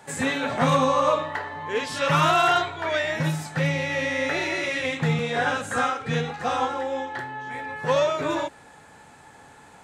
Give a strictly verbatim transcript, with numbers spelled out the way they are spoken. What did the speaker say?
الحب اشرب واسقيني يا ساقي القوم من خلوق